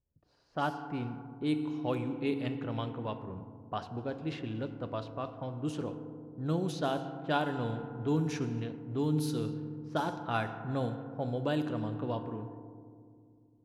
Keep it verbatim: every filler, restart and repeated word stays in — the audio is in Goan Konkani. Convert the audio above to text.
सात तीन एक हो यू.ए.एन. क्रमांक वापरून पासबुकांतली शिल्लक तपासपाक हांव दुसरो णव सात चार णव दोन शुन्य दोन स सात आठ णव हो मोबायल क्रमांक वापरून